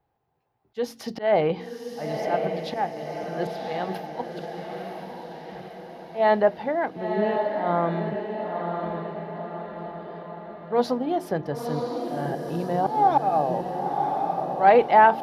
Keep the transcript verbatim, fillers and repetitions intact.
Just today, I just happened to check in the spam folder. And apparently, um Rosalia sent us an, uh, email Oh. right af